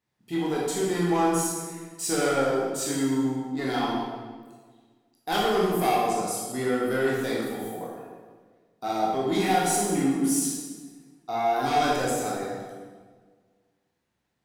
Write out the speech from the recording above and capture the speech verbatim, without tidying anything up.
people that tuned in once to, to, you know, everyone who follows us, we are very thankful for. Uh, but we have some news, uh, and I'll let Des tell you.